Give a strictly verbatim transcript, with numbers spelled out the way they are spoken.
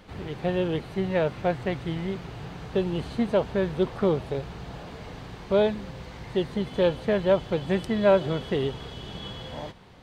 एखाद्या व्यक्तीने आत्महत्या केली तर निश्चित आपल्याला दुःख होतं, पण त्याची चर्चा ज्या पद्धतीने आज होते